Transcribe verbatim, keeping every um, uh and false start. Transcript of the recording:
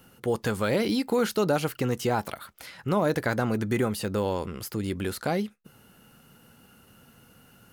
по ТВ и кое-что даже в кинотеатрах. Но это когда мы доберемся до студии Blue Sky.